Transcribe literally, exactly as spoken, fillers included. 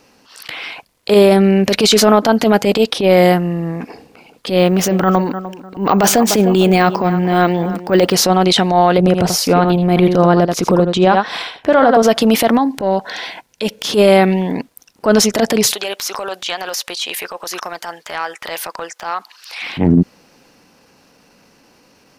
Ehm, perché ci sono tante materie che, mm, che mi sembrano abbastanza in linea con ehm, quelle che sono, diciamo, le mie passioni in merito alla psicologia, però la cosa che mi ferma un po' è che mm, quando si tratta di studiare psicologia nello specifico, così come tante altre facoltà,